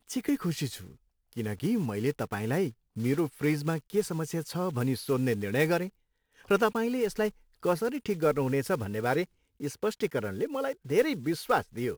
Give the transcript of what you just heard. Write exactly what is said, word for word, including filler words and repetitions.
साँच्चीकै खुसी छु किनकि मैले तपाईँलाई मेरो फ्रिजमा के समस्या छ भनी सोध्ने निर्णय गरेँ र तपाईँले यसलाई कसरी ठिक गर्नुहुनेछ भन्नेबारे स्पष्टीकरणले मलाई धेरै विश्वास दियो।